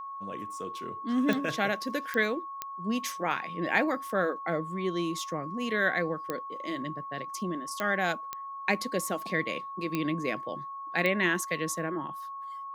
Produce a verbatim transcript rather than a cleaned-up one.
I'm like, it's so true. Mm-hmm. Shout out to the crew. We try. And I work for a really strong leader. I work for an empathetic team in a startup. I took a self-care day. I'll give you an example. I didn't ask. I just said I'm off.